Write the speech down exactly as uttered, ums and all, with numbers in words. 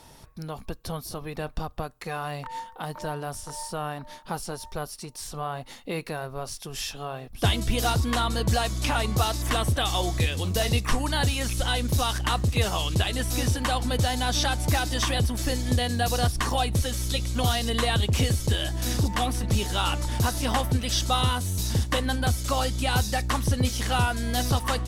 Noch betont so wie der Papagei. Alter, lass es sein. Hass als Platz die zwei. Egal was du schreibst. Dein Piratenname bleibt kein Bartpflasterauge. Und deine Cruna, die ist einfach abgehauen. Deine Skills sind auch mit deiner Schatzkarte schwer zu finden, denn da wo das Kreuz ist, liegt nur eine leere Kiste. Du Bronzepirat, hast hier hoffentlich Spaß. Denn an das Gold, ja, da kommst du nicht ran. Es verfolgt